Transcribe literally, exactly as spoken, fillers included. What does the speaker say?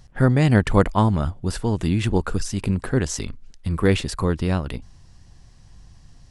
Her manner toward Alma was full of the usual Kosekin courtesy and gracious cordiality.